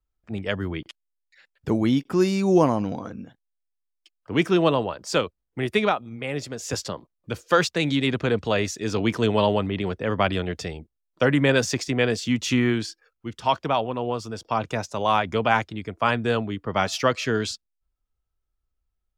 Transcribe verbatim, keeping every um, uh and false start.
happening every week? The weekly one-on-one. The weekly one-on-one. So when you think about management system, the first thing you need to put in place is a weekly one-on-one meeting with everybody on your team. thirty minutes, sixty minutes, you choose. We've talked about one-on-ones on this podcast a lot. Go back and you can find them. We provide structures.